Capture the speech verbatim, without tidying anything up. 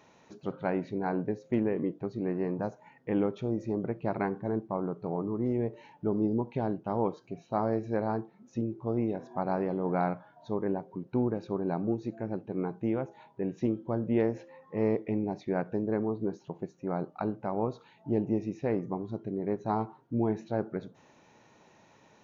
nuestro tradicional desfile de mitos y leyendas el ocho de diciembre, que arranca en el Pablo Tobón Uribe, lo mismo que Altavoz, que esta vez serán cinco días para dialogar sobre la cultura, sobre las músicas alternativas. Del cinco al diez eh, en la ciudad tendremos nuestro festival Altavoz, y el dieciséis vamos a tener esa muestra de presupuesto